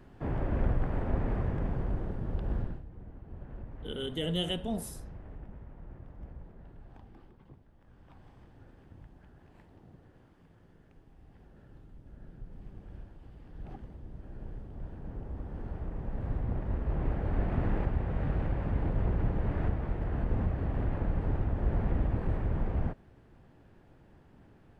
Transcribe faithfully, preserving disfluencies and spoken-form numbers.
Euh, dernière réponse.